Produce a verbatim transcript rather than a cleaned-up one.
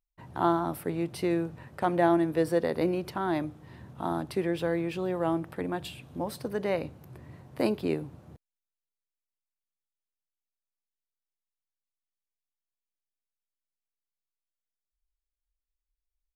uh, for you to come down and visit at any time. Uh, tutors are usually around pretty much most of the day. Thank you.